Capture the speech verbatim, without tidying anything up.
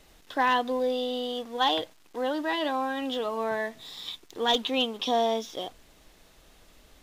probably light, really bright orange or light green, because